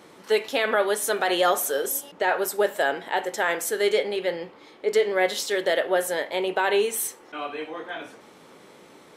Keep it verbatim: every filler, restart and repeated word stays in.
the camera was somebody else's that was with them at the time, so they didn't even, it didn't register that it wasn't anybody's. No, they were kind of